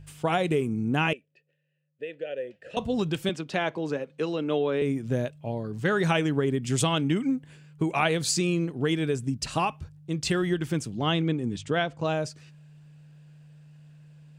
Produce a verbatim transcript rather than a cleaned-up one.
Friday night. They've got a couple of defensive tackles at Illinois that are very highly rated. Jer'Zhan Newton, who I have seen rated as the top interior defensive lineman in this draft class.